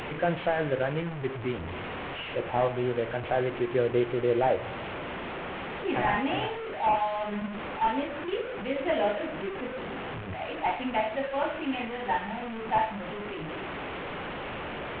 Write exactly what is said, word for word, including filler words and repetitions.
reconcile the running with being. That how do you reconcile it with your day-to-day life? See, running, um, honestly, there's a lot of discipline, right? I think that's the first thing as a runner you start noticing.